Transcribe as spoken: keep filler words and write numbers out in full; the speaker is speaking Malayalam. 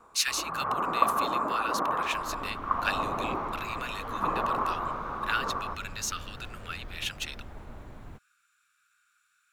ശശി കപൂറിന്റെ ഫിലിം വാലാസ് പ്രൊഡക്ഷൻസിന്റെ കല്യൂഗിൽ റീമ ലഗുവിന്റെ ഭർത്താവും രാജ് ബബ്ബറിന്റെ സഹോദരനുമായി വേഷം ചെയ്തു.